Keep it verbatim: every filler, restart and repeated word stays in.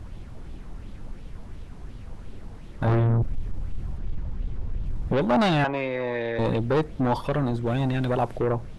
ايوه. والله انا يعني بقيت مؤخرا اسبوعيا يعني بلعب كوره.